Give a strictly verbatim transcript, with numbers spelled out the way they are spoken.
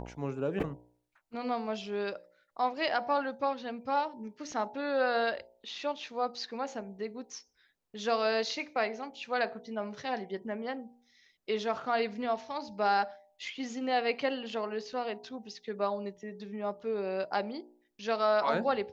Je mange de la viande. Non, non, moi je. En vrai, à part le porc, j'aime pas. Du coup, c'est un peu euh, chiant, tu vois, parce que moi, ça me dégoûte. Genre, euh, je sais que par exemple, tu vois, la copine de mon frère, elle est vietnamienne. Et genre, quand elle est venue en France, bah, je cuisinais avec elle, genre le soir et tout, parce que bah, on était devenus un peu euh, amis. Genre, euh, en Ouais. gros, elle est